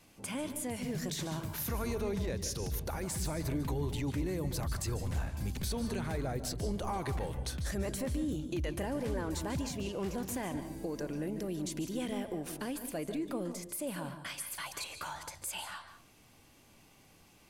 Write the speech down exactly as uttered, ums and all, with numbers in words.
Die Herzen höher schlagen. Freut euch jetzt auf die eins zwei drei Gold Jubiläumsaktionen mit besonderen Highlights und Angeboten. Kommt vorbei in der Trauring Lounge Wädischwil und Luzern oder lasst euch inspirieren auf eins zwei drei gold punkt c h. eins zwei drei gold punkt c h